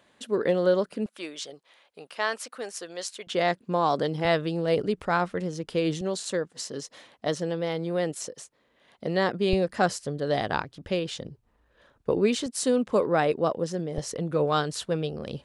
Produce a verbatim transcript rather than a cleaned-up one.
were in a little confusion, in consequence of Mister Jack Maldon having lately proffered his occasional services as an amanuensis, and not being accustomed to that occupation. But we should soon put right what was amiss and go on swimmingly.